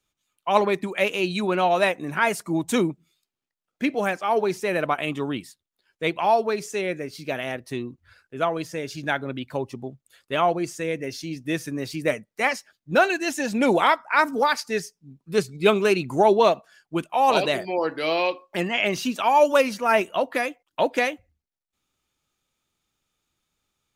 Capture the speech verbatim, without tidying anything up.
all the way through A A U and all that, and in high school too. People has always said that about Angel Reese. They've always said that she's got an attitude. They've always said she's not going to be coachable. They always said that she's this and that she's that. That's none of this is new. I've I've watched this this young lady grow up with all Baltimore, of that. More dog. And and she's always like, okay, okay.